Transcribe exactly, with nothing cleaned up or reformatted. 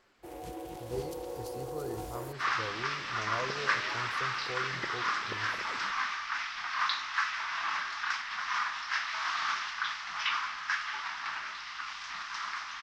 Dave es hijo de James David Navarro y Constance Colleen Hopkins.